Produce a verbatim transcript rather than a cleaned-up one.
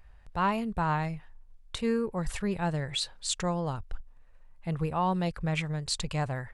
By and by, two or three others stroll up, and we all make measurements together.